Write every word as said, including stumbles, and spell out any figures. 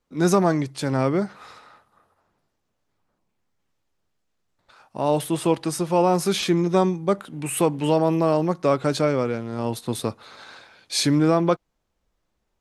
Ne zaman gideceksin abi? Ağustos ortası falansa şimdiden bak bu, sa- bu zamanlar almak daha kaç ay var yani Ağustos'a. Şimdiden bak